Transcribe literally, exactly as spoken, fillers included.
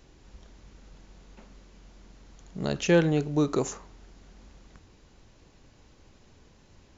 начальник быков